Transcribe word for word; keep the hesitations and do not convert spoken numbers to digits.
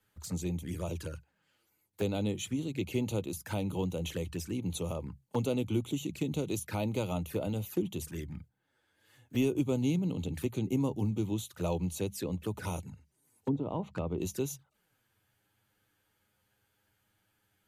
sind wie Walter. Denn eine schwierige Kindheit ist kein Grund, ein schlechtes Leben zu haben. Und eine glückliche Kindheit ist kein Garant für ein erfülltes Leben. Wir übernehmen und entwickeln immer unbewusst Glaubenssätze und Blockaden. Unsere Aufgabe ist es,